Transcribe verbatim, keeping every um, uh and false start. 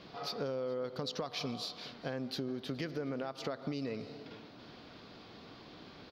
uh, constructions and to, to give them an abstract meaning.